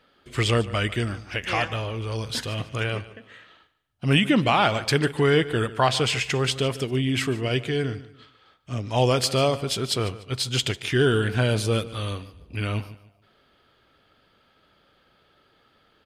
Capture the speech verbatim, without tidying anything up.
preserved bacon or heck, yeah. hot dogs, all that stuff. They have. I mean, you can buy like Tender Quick or Processor's Choice stuff that we use for bacon and um, all that stuff. It's it's a it's just a cure and has that uh, you know.